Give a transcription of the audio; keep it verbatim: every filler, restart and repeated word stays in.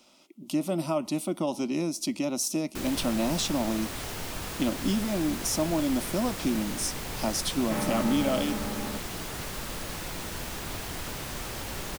given how difficult it is to get a stick internationally, you know, even someone in the Philippines has two of them. You know, it,